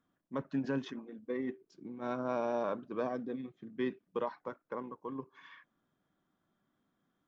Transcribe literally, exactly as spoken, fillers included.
ما بتنزلش من البيت، ما بتبقى قاعد دايما في البيت براحتك، الكلام ده كله.